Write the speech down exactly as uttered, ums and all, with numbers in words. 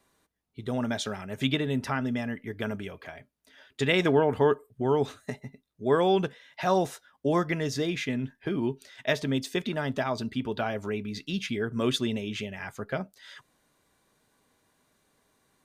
You don't want to mess around. If you get it in a timely manner, you're going to be okay. Today, the World World World Health Organization, W H O, estimates fifty-nine thousand people die of rabies each year, mostly in Asia and Africa.